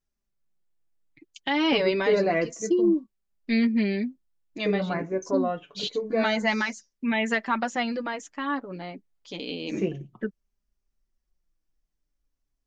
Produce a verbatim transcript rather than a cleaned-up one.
É, eu Sobre ser imagino que elétrico, sim. Uhum, eu seria imagino mais que sim. ecológico do que o Mas é mais, gás. mas acaba saindo mais caro, né? Porque Sim.